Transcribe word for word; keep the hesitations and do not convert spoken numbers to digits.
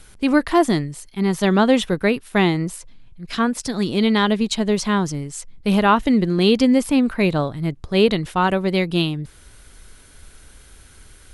They were cousins, and as their mothers were great friends, and constantly in and out of each other's houses, they had often been laid in the same cradle and had played and fought over their games.